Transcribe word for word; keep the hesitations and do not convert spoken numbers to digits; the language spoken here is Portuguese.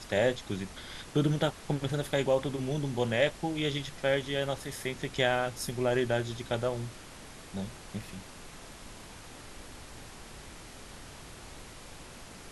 estéticos e todo mundo tá começando a ficar igual a todo mundo, um boneco, e a gente perde a nossa essência, que é a singularidade de cada um, né? Enfim.